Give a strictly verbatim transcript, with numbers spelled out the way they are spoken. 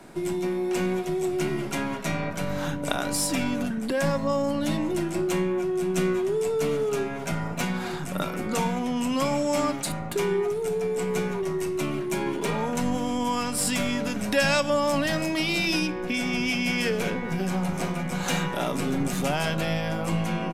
I see the devil in you. I don't know what to do. Oh, I see the devil in me. I've been fighting